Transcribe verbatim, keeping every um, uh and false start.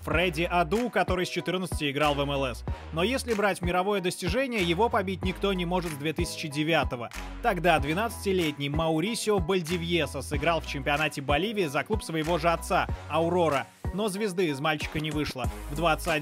Фредди Аду, который с четырнадцати играл в эм эл эс. Но если брать мировое достижение, его побить никто не может с две тысячи девятого. Тогда двенадцатилетний Маурисио Бальдивьесо сыграл в чемпионате Боливии за клуб своего же отца, Аурора. Но звезды из мальчика не вышло. В двадцать один